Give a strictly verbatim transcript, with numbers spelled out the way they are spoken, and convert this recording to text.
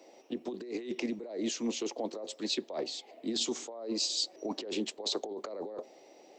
e poder reequilibrar isso nos seus contratos principais. Isso faz com que a gente possa colocar agora